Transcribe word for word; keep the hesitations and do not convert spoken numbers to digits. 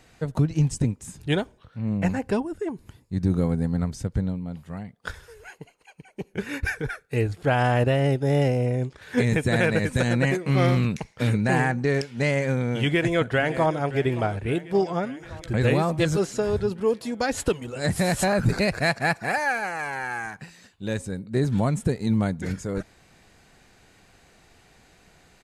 You have good instincts. You know? Mm. And I go with him. You do go with him, and I'm sipping on my drink. It's Friday then. It's it's mm, mm, You're getting your drink on. I'm getting my Red Bull on. Today's well, episode is brought to you by Stimulants. Listen, there's Monster in my drink, so